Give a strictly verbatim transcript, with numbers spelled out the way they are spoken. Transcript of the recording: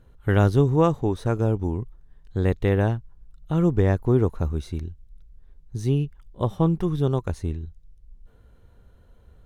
ৰাজহুৱা শৌচাগাৰবোৰ লেতেৰা আৰু বেয়াকৈ ৰখা হৈছিল, যি অসন্তোষজনক আছিল।